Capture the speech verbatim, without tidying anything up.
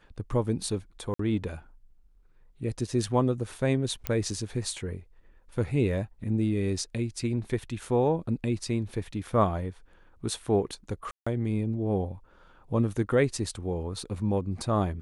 the province of Taurida. Yet it is one of the famous places of history, for here, in the years eighteen fifty-four and eighteen fifty-five, was fought the Crimean War, one of the greatest wars of modern time.